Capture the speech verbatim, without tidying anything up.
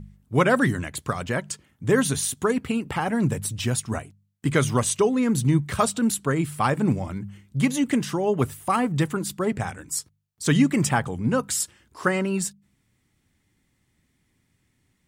Whatever your next project, there's a spray paint pattern that's just right. Because Rust-Oleum's new Custom Spray five in one gives you control with five different spray patterns. So you can tackle nooks, crannies,